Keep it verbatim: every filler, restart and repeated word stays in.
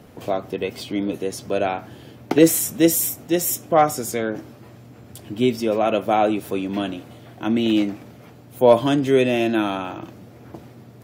clock to the extreme with this, but uh, this this this processor gives you a lot of value for your money. I mean, for a hundred and uh,